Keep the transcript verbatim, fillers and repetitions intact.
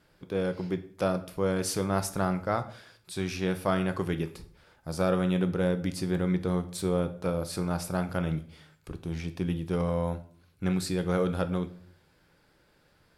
To je jakoby ta tvoje silná stránka, což je fajn jako vidět. A zároveň je dobré být si vědomí toho, co ta silná stránka není. Protože ty lidi to nemusí takhle odhadnout.